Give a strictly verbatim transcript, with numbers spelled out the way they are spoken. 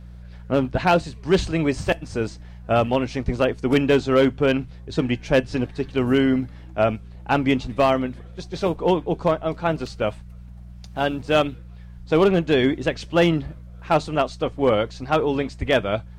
Um, the house is bristling with sensors, uh, monitoring things like if the windows are open, if somebody treads in a particular room, um, ambient environment, just, just all, all, all, ki- all kinds of stuff. And um, so what I'm going to do is explain how some of that stuff works and how it all links together,